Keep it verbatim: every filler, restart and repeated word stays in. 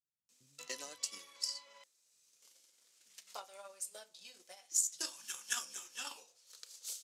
in our tears. Father always loved you best. No, no, no, no, no.